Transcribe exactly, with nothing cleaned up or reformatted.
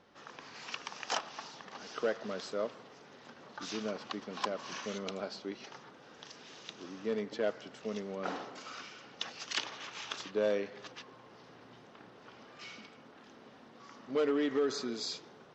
I correct myself. We did not speak on chapter twenty-one last week. We're beginning chapter twenty-one today. I'm going to read verses